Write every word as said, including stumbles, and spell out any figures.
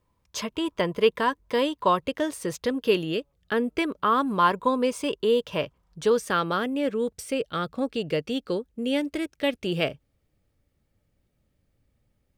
छठी तंत्रिका कई cortical system के लिए अंतिम आम मार्गों में से एक है जो सामान्य रूप से आँखों की गति को नियंत्रित करती है।